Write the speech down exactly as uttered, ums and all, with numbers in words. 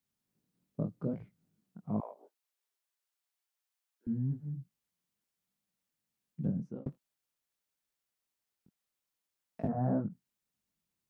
فكر. اه. مم. بالظبط. آه